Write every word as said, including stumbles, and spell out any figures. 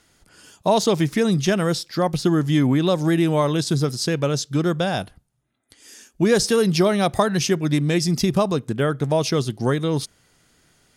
Also, if you're feeling generous, drop us a review. We love reading what our listeners have to say about us, good or bad. We are still enjoying our partnership with the amazing TeePublic. The Derek Duvall Show is a great little...